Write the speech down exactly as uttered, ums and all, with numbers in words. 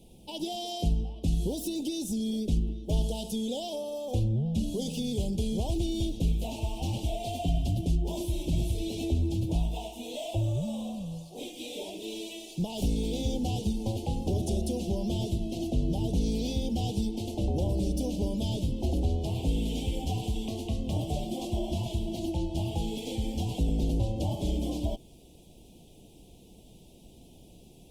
Aje, usingizi wakati leo weekend wani. Maji maji wote tupo maji, maji maji woni tupo maji, maji maji wote tupo maji, maji maji woni tupo.